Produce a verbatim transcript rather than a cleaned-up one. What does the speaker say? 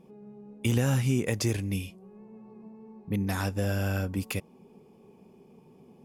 إلهي أجرني من عذابك.